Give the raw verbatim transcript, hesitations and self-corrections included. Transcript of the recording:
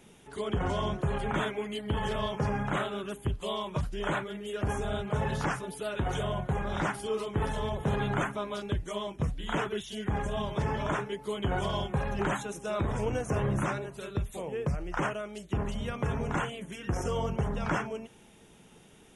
کنی بام کجا نمونی میام من و رفیقام وقتی همه میرسن من نشستم سر جام من همسو رو میخوام خونه نفهمن نگام بیا بشین رو پام کار میکنی بام وقتی نشستم خونه زنی زن تلفن همی دارم میگه بیا ممونی ویلزون میگم ممونی